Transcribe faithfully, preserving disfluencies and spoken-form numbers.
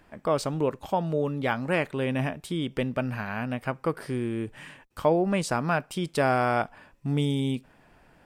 ก็สำรวจข้อมูลอย่างแรกเลยนะฮะที่เป็นปัญหานะครับก็คือเขาไม่สามารถที่จะมี